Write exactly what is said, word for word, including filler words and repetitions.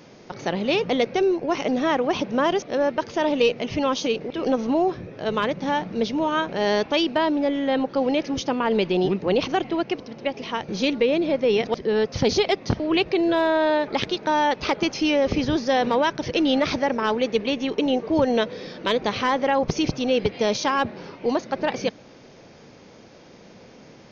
بقصر هلال اللي تم واحد نهار واحد مارس بقصر هلال ألفين وعشرين، نظموه معناتها مجموعه طيبه من المكونات المجتمع المدني، واني حضرت وكبت بطبيعه الحال. جاء البيان هذايا تفاجأت، ولكن الحقيقه تحطيت في في زوز مواقف، اني نحضر مع اولاد بلادي واني نكون معناتها حاضره وبصفتي نائبه شعب ومسقط راسي.